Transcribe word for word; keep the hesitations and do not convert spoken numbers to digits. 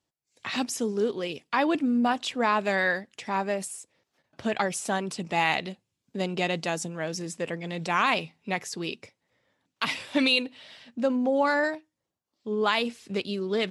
Absolutely. I would much rather Travis put our son to bed than get a dozen roses that are going to die next week. I mean, the more life that you live,